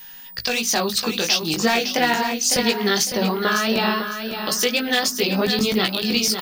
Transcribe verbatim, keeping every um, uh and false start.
ktorý sa uskutoční zajtra, sedemnásteho mája o sedemnástej hodine na ihrisku